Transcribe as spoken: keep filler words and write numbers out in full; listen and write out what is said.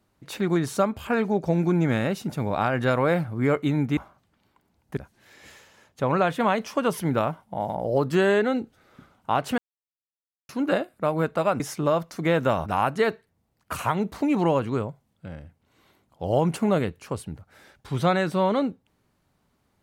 칠구일삼 팔구공구님의 신청곡 알자로의 We're in the 자, 오늘 날씨가 많이 추워졌습니다. 어, 어제는 아침에 추운데? 라고 했다가 This Love Together 낮에 강풍이 불어가지고요. 네, 엄청나게 추웠습니다. 부산에서는